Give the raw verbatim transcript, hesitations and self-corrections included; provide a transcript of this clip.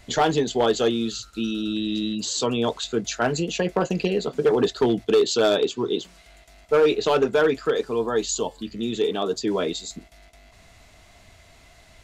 Transients wise, I use the Sonny Oxford Transient Shaper, I think it is. I forget what it's called, but it's uh, it's it's very it's either very critical or very soft. You can use it in either two ways. It's